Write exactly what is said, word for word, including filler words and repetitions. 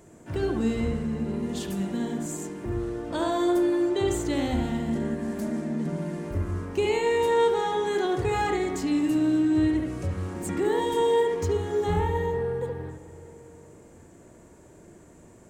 Go wish with us, understand, give a little gratitude, it's good to lend.